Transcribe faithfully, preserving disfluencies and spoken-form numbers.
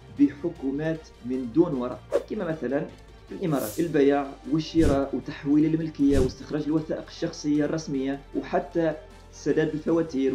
بحكومات من دون ورق، كما مثلا في الإمارات البيع والشراء وتحويل الملكية واستخراج الوثائق الشخصية الرسمية وحتى سداد الفواتير